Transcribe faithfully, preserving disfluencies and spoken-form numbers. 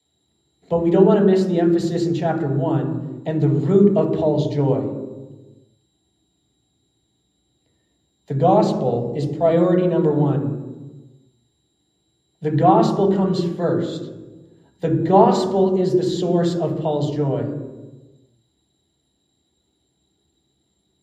But we don't want to miss the emphasis in chapter one and the root of Paul's joy. The gospel is priority number one. The gospel comes first. The gospel is the source of Paul's joy.